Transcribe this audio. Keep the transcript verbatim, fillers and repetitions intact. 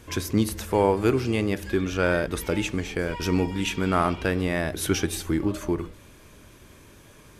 Uczestnictwo, wyróżnienie w tym, że dostaliśmy się, że mogliśmy na antenie słyszeć swój utwór.